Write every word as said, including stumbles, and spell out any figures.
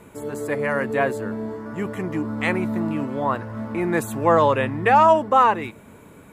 It's the Sahara Desert. You can do anything you want in this world, and nobody